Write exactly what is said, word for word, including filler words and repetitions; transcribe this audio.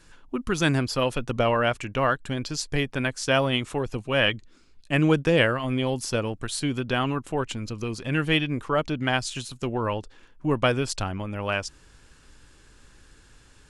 would present himself at the Bower after dark to anticipate the next sallying forth of Weg, and would there, on the old settle, pursue the downward fortunes of those enervated and corrupted masters of the world who were by this time on their last